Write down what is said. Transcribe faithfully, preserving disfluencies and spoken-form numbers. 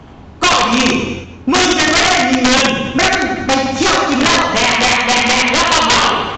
ก็ดีมึงจะไม่ได้มีเงินไม่ไปเที่ยวกินเหล้าแดกแดกแดกแดกแล้วก็เมา